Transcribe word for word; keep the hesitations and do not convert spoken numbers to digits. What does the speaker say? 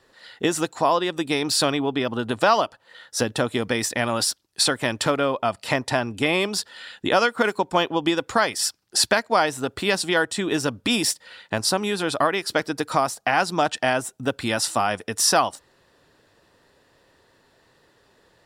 is the quality of the games Sony will be able to develop, said Tokyo-based analyst Serkan Toto of Kantan Games. The other critical point will be the price. Spec-wise, the P S V R two is a beast, and some users already expect it to cost as much as the P S five itself.